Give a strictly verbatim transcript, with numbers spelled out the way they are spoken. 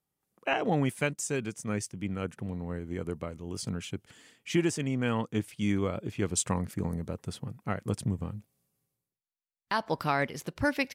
eh, when we fence it, it's nice to be nudged one way or the other by the listenership. Shoot us an email if you uh, if you have a strong feeling about this one. All right, let's move on. Apple Card is the perfect